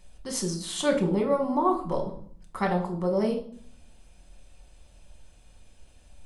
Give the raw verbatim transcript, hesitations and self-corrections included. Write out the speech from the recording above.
"This is certainly remarkable!" cried Uncle Wiggily.